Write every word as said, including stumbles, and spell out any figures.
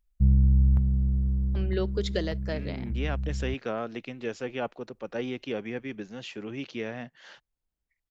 हम लोग कुछ गलत कर रहे हम्म, हैं। ये आपने सही कहा, लेकिन जैसा कि आपको तो पता ही है कि अभी अभी बिजनेस शुरू ही किया है।